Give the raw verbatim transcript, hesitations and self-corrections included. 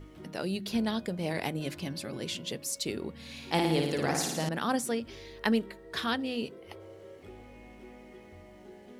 though. You cannot compare any of Kim's relationships to any and of the rest of them. And honestly, I mean, Kanye